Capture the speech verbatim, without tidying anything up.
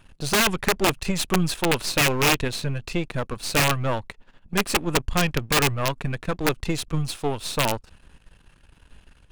Dissolve a couple of teaspoonsful of saleratus in a teacup of sour milk. Mix it with a pint of buttermilk and a couple of teaspoonsful of salt.